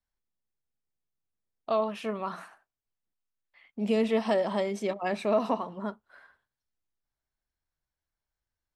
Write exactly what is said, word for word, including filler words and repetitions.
哦，是吗？你平时很很喜欢说谎吗？